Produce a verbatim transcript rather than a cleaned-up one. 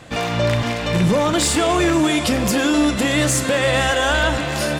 We wanna show you we can do this better.